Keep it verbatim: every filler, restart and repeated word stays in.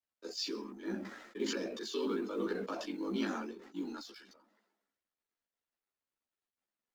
riflette solo il valore patrimoniale di una società.